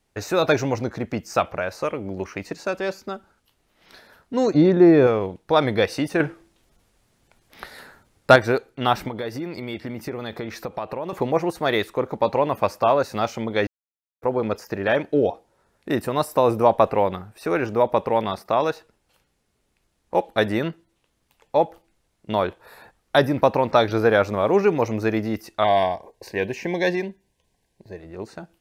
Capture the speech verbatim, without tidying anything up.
Сюда также можно крепить саппрессор, глушитель, соответственно. Ну или пламя-гаситель. Также наш магазин имеет лимитированное количество патронов. И можем смотреть, сколько патронов осталось в нашем магазине. Пробуем, отстреляем. О, видите, у нас осталось два патрона. Всего лишь два патрона осталось. Оп, один. Оп, ноль. Один патрон также заряженного оружия. Можем зарядить а, следующий магазин. Зарядился.